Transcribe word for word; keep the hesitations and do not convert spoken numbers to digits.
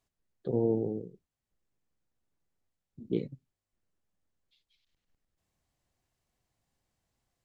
तो ये